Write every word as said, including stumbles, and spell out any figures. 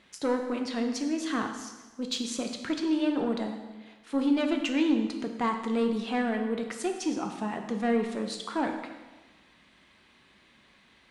Stork went home to his house, which he set prettily in order, for he never dreamed but that the Lady Heron would accept his offer at the very first croak.